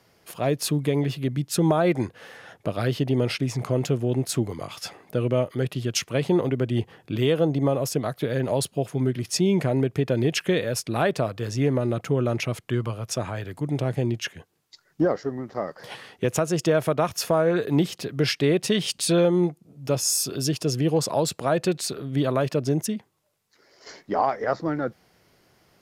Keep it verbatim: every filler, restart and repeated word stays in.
frei zugängliche Gebiet zu meiden. Bereiche, die man schließen konnte, wurden zugemacht. Darüber möchte ich jetzt sprechen und über die Lehren, die man aus dem aktuellen Ausbruch womöglich ziehen kann, mit Peter Nitschke. Er ist Leiter der Sielmann Naturlandschaft Döberitzer Heide. Guten Tag, Herr Nitschke. Ja, schönen guten Tag. Jetzt hat sich der Verdachtsfall nicht bestätigt, dass sich das Virus ausbreitet. Wie erleichtert sind Sie? Ja, erstmal natürlich.